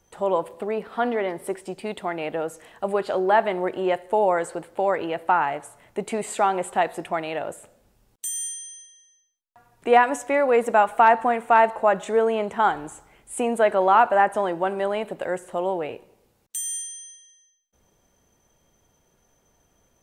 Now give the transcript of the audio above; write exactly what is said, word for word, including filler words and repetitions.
Total of three hundred sixty-two tornadoes, of which eleven were E F fours with four E F fives, the two strongest types of tornadoes. The atmosphere weighs about five point five quadrillion tons. Seems like a lot, but that's only one millionth of the Earth's total weight.